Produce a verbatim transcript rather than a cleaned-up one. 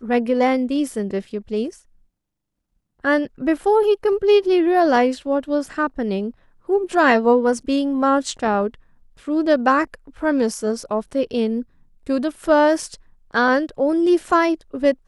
regular and decent, if you please. And before he completely realized what was happening, Hoopdriver was being marched out through the back premises of the inn to the first and only fight with